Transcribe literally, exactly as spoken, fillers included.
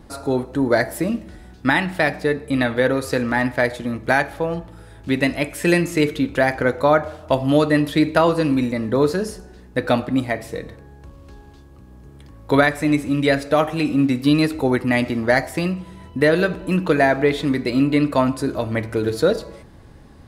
SARS-CoV two vaccine manufactured in a Verocell manufacturing platform with an excellent safety track record of more than three thousand million doses, the company had said. Covaxin is India's totally indigenous COVID nineteen vaccine developed in collaboration with the Indian Council of Medical Research.